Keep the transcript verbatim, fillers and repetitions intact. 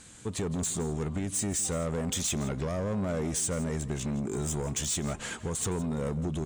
odnosno u vrbici sa venčićima na glavama i sa neizbežnim zvončićima. U ostalom budu